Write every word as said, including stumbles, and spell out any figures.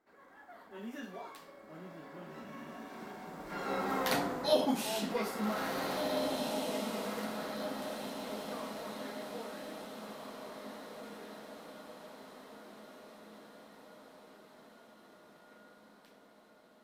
And he says what? When he says what? Oh shit! Oh, busted my